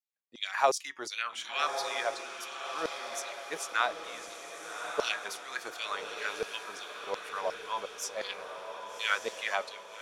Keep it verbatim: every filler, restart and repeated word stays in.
You got housekeepers that don't show up, so you have to clean some rooms. Like, it's not easy, but it's really fulfilling because it opens up the door for a lot of moments. And you know, I think you have to